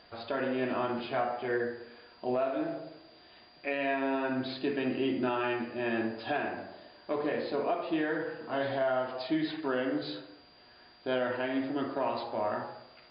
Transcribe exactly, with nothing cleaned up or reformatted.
Starting in on chapter eleven and skipping eight, nine, and ten. Okay, so up here I have two springs that are hanging from a crossbar.